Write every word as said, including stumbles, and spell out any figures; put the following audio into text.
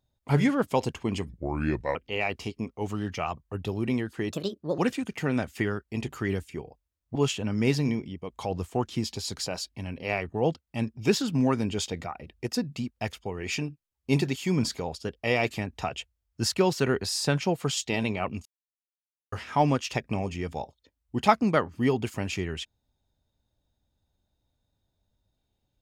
Have you ever felt a twinge of worry about A I taking over your job or diluting your creativity? Well, what if you could turn that fear into creative fuel? We published an amazing new ebook called The Four Keys to Success in an A I World. And this is more than just a guide. It's a deep exploration into the human skills that A I can't touch, the skills that are essential for standing out and for how much technology evolved. We're talking about real differentiators.